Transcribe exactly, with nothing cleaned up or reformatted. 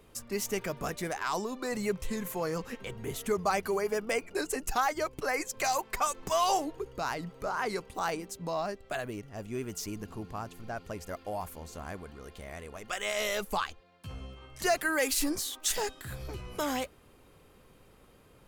To stick a bunch of aluminum tinfoil in Mister Microwave and make this entire place go kaboom! Bye-bye, Appliance Mart. But I mean, have you even seen the coupons from that place? They're awful, so I wouldn't really care anyway. But uh, fine. Decorations, check. My